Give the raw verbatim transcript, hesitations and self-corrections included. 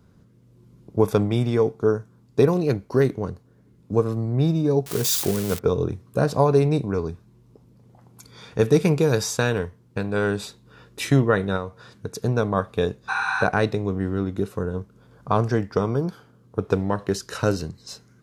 with a mediocre, they don't need a great one, with a mediocre scoring ability. That's all they need, really. If they can get a center, and there's two right now that's in the market that I think would be really good for them, Andre Drummond or DeMarcus Cousins.